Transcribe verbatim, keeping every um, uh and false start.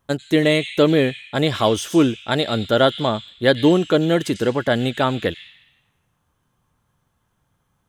तिणें एक तमीळ आनी हावसफुल आनी अंतरात्मा ह्या दोन कन्नड चित्रपटांनी काम केलें.